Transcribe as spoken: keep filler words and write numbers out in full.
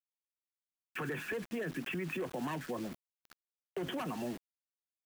for the safety and security of Omanfoɔ no. Otu anamo.